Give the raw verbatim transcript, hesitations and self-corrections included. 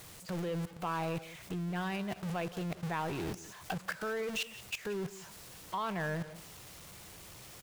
to live by the nine Viking values of courage, truth, honor,